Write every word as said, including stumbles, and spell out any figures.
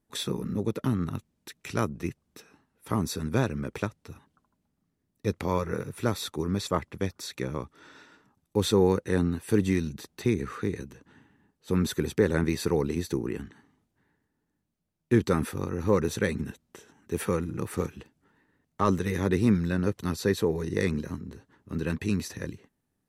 Också något annat kladdigt fanns en värmeplatta. Ett par flaskor med svart vätska och så en förgylld tesked som skulle spela en viss roll i historien. Utanför hördes regnet. Det föll och föll. Aldrig hade himlen öppnat sig så i England under en pingsthelg.